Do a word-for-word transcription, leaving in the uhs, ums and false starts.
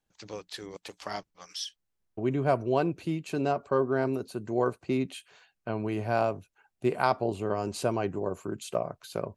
to, to problems. We do have one peach in that program that's a dwarf peach, and we have the apples are on semi-dwarf rootstock. So